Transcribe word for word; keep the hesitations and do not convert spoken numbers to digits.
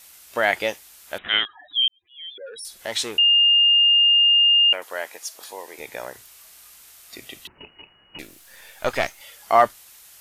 bracket. Actually, our brackets before we get going. Do, do, do, do. Okay, our